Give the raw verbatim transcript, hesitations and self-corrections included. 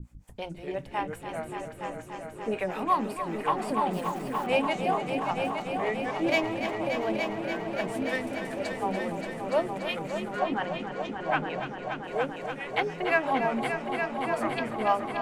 into your taxes, make your homes obsolete, make it income, will take money from you, and your homes also equal